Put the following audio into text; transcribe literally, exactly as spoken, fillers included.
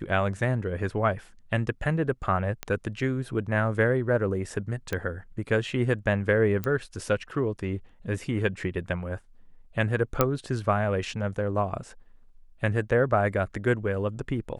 to Alexandra his wife, and depended upon it that the Jews would now very readily submit to her, because she had been very averse to such cruelty as he had treated them with, and had opposed his violation of their laws, and had thereby got the goodwill of the people.